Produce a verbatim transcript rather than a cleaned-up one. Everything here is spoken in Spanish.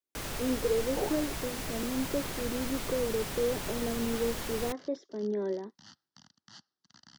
Introdujo el pensamiento jurídico europeo en la Universidad Española.